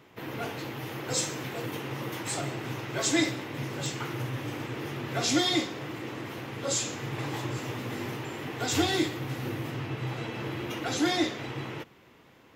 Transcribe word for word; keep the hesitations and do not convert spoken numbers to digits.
रश्मि, रश्मि, रश्मि, रश्मि, रश्मि।